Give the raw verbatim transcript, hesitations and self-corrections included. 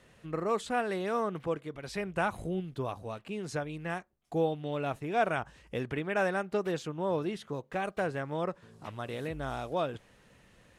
Rosa León, porque presenta junto a Joaquín Sabina Como la cigarra, el primer adelanto de su nuevo disco, Cartas de amor a María Elena Walsh.